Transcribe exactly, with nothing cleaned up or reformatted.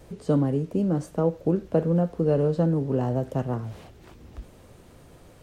L'horitzó marítim està ocult per una poderosa nuvolada terral.